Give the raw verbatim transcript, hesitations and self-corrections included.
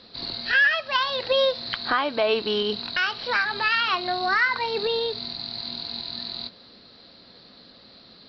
Hi, baby. Hi, baby. I saw my baby.